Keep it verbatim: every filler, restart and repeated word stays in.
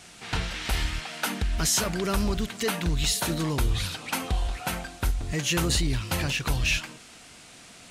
Assapurammo tutte e due questo dolore e gelosia che ci coscia.